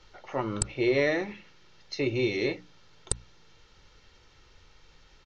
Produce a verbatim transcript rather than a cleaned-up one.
from here to here